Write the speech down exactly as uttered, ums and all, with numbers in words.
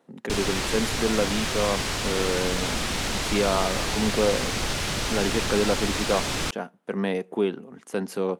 Credo che il senso della vita, ehm, sia comunque la ricerca della felicità, cioè per me è quello, nel senso